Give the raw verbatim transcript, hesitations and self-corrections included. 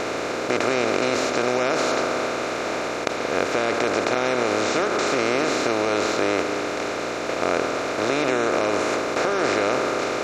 between east and west. In fact, at the time of Xerxes, who was the uh, leader of Persia,